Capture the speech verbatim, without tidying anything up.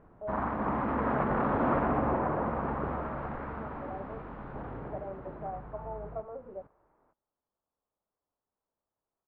Como un romance.